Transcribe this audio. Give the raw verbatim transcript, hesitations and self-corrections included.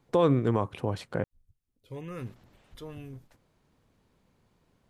어떤 음악 좋아하실까요? 저는 좀